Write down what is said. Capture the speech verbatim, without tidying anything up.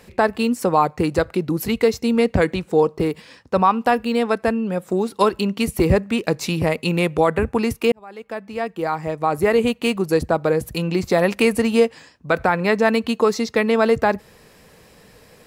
तारकीन सवार थे जबकि दूसरी कश्ती में चौंतीस थे। तमाम तारकीन वतन महफूज और इनकी सेहत भी अच्छी है। इन्हें बॉर्डर पुलिस के हवाले कर दिया गया है। वाज़िया रहे कि गुज़श्ता बरस इंग्लिश चैनल के ज़रिए बरतानिया जाने की कोशिश करने वाले तारकीन